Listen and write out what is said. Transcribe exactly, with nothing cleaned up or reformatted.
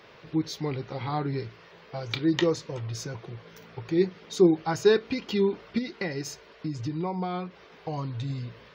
put small letter R here as the radius of the circle. Okay, so I said P Q P S is the normal on the